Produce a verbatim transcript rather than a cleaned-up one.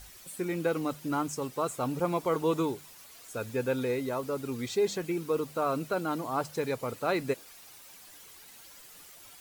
Cylinder ಮತ್ ನಾನ್ ಸ್ವಲ್ಪ ಸಂಭ್ರಮ ಪಡ್ಬೋದು. ಸದ್ಯದಲ್ಲೇ ಯಾವ್ದಾದ್ರೂ ವಿಶೇಷ ಡೀಲ್ ಬರುತ್ತಾ ಅಂತ ನಾನು ಆಶ್ಚರ್ಯ ಪಡ್ತಾ ಇದ್ದೆ.